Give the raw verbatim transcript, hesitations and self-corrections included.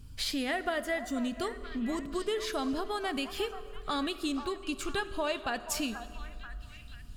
Share বাজার জনিত বুদবুদের সম্ভাবনা দেখে আমি কিন্তু কিছুটা ভয় পাচ্ছি।